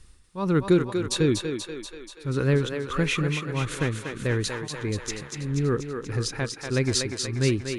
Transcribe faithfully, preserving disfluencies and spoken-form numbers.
Rather a good one too. So that there is an impression among my friends that there is hardly a town in Europe that has had its legacy from me.